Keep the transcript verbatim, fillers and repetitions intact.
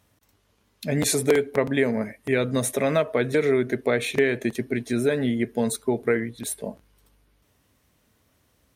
Они создают проблемы, и одна сторона поддерживает и поощряет эти притязания японского правительства.